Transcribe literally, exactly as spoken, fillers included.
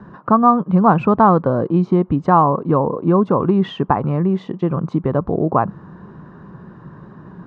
刚刚田管说到的一些比较有悠久历史、百年历史这种级别的博物馆，